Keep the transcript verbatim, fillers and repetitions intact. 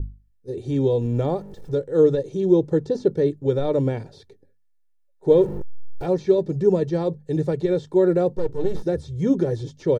that he will not, or that he will participate without a mask. Quote, I'll show up and do my job, and if I get escorted out by police, that's you guys' choice.